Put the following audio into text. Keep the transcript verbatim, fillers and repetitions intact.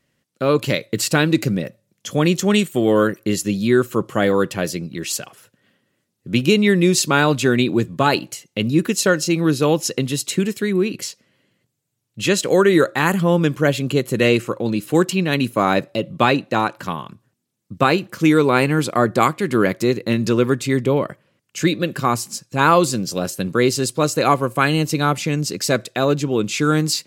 Okay, it's time to commit. twenty twenty-four is the year for prioritizing yourself. Begin your new smile journey with Byte, and you could start seeing results in just two to three weeks. Just order your at-home impression kit today for only fourteen ninety-five at byte dot com. Byte clear aligners are doctor-directed and delivered to your door. Treatment costs thousands less than braces, plus they offer financing options, accept eligible insurance,